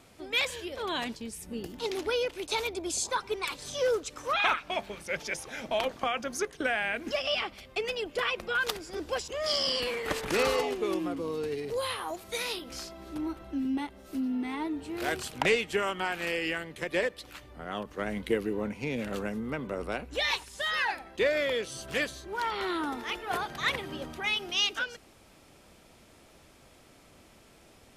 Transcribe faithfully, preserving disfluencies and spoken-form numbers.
Missed you. Oh, aren't you sweet? And the way you pretended to be stuck in that huge crack. Oh, that's just all part of the plan. Yeah, yeah, yeah. And then you dive bombed into the bush. There you go, my boy. Wow, thanks. M ma magic? That's major money, young cadet. I'll prank everyone here. Remember that? Yes, sir! Dismiss. Wow. I grow up, I'm going to be a praying mantis. Um